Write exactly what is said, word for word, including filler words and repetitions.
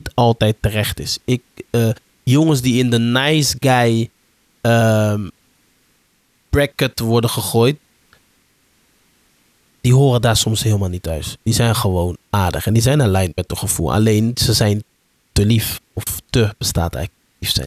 altijd terecht is. Ik, uh, jongens die in de nice guy uh, bracket worden gegooid, die horen daar soms helemaal niet thuis. Die zijn gewoon aardig en die zijn aligned met het gevoel. Alleen ze zijn te lief of te bestaat eigenlijk lief zijn.